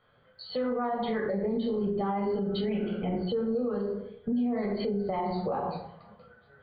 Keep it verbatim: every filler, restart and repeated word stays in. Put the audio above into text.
Sir Roger eventually dies of drink, and Sir Lewis inherits his vast wealth.